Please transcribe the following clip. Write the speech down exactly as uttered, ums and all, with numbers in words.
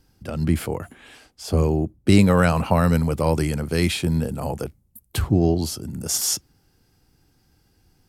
done before. So being around Harman with all the innovation and all the tools and this